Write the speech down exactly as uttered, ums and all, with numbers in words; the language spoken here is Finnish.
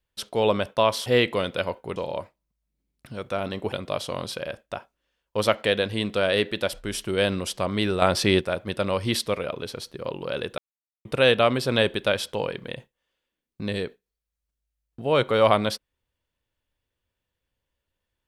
kolme taas heikoin tehokkuudella. Ja tämä niin kuin taso on se, että osakkeiden hintoja ei pitäisi pystyä ennustamaan millään siitä, että mitä ne on historiallisesti ollut. Eli treidaamisen ei pitäisi toimia. Niin voiko Johannes